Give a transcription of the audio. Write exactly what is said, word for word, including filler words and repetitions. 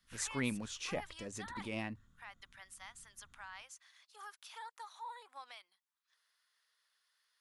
The scream was checked as it began. Cried the princess in surprise. You have killed the holy woman.